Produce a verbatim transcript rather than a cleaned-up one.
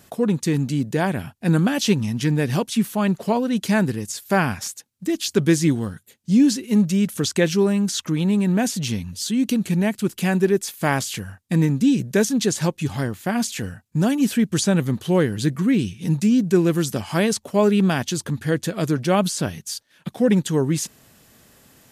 according to Indeed data, and a matching engine that helps you find quality candidates fast. Ditch the busy work. Use Indeed for scheduling, screening, and messaging so you can connect with candidates faster. And Indeed doesn't just help you hire faster. ninety-three percent of employers agree Indeed delivers the highest quality matches compared to other job sites, according to a recent